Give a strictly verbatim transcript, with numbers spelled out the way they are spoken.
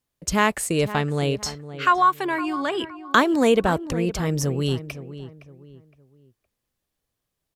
Taxi if I'm late. How often are you late? I'm late about three times a week.